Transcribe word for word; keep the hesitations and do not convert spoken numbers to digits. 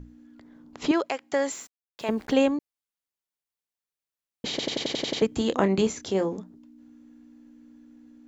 Few actors can claim on this scale.